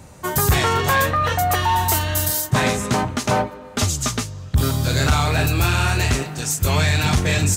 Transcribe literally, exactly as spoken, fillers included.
Look at all that money just going up in